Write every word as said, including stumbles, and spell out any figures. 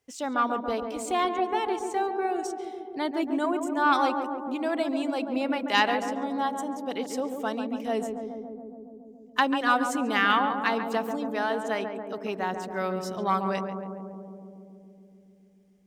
Sister and mom would be like, Cassandra, that is so gross. And I'd be like, no, it's not. Like, you know what I mean? Like, me and my dad are similar in that sense, but it's so funny because, I mean, obviously now, I've definitely realized, like, okay, that's gross, along with